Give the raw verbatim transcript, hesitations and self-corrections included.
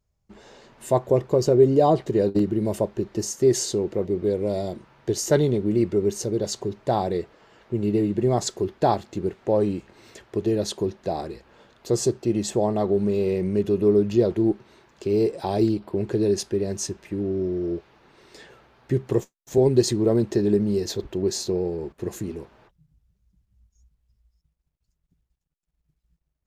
Fa qualcosa per gli altri, la devi prima fare per te stesso, proprio per, eh, per stare in equilibrio, per sapere ascoltare. Quindi devi prima ascoltarti per poi poter ascoltare. Non so se ti risuona come metodologia tu che hai comunque delle esperienze più, più profonde sicuramente delle mie sotto questo profilo.